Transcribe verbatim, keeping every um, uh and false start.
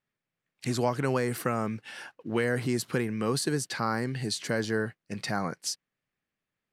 He's walking away from where he is putting most of his time, his treasure, and talents.